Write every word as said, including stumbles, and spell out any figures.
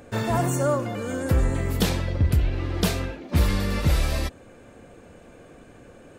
That's so good.